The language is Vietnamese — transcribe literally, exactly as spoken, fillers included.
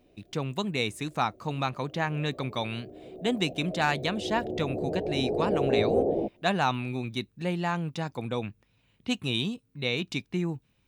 trong vấn đề xử phạt không mang khẩu trang nơi công cộng, đến việc kiểm tra giám sát trong khu cách ly quá lỏng lẻo đã làm nguồn dịch lây lan ra cộng đồng. Thiết nghĩ để triệt tiêu,